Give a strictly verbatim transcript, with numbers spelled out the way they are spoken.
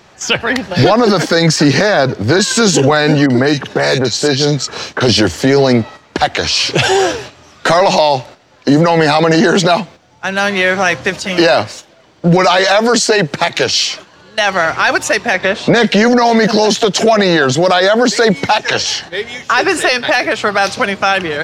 One of the things he had, this is when you make bad decisions because you're feeling peckish. Carla Hall, you've known me how many years now? I've known you for like fifteen years. Yeah. Would I ever say peckish? Never. I would say peckish. Nick, you've known me close to twenty years. Would I ever say peckish? Maybe you should. I've been saying peckish for about twenty-five years.